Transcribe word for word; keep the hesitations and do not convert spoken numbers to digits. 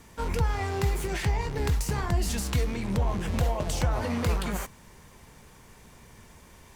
Just give me one more try to make you